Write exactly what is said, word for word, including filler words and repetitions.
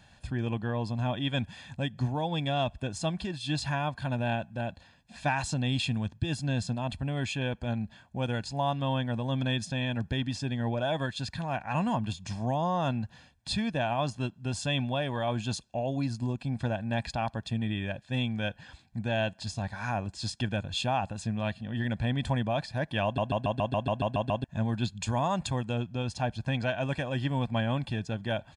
Three Little Girls, and how even like growing up that some kids just have kind of that that fascination with business and entrepreneurship, and whether it's lawn mowing or the lemonade stand or babysitting or whatever, it's just kind of like, I don't know, I'm just drawn to that. I was the, the same way, where I was just always looking for that next opportunity, that thing that that just like, ah, let's just give that a shot. That seemed like, you know, you're going to pay me twenty bucks. Heck yeah. I'll, I'll, I'll, I'll, I'll, I'll, I'll. And we're just drawn toward the, those types of things. I, I look at like, even with my own kids, I've got